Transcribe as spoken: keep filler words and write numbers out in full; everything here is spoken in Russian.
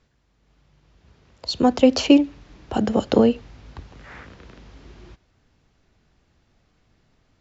смотреть фильм под водой